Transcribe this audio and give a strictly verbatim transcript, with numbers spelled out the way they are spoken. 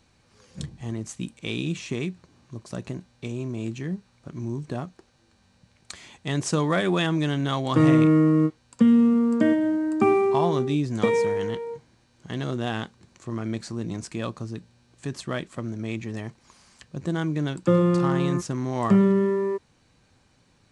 And it's the A shape. Looks like an A major, but moved up. And so right away I'm going to know, well, hey, all of these notes are in it. I know that for my Mixolydian scale because it fits right from the major there. But then I'm going to tie in some more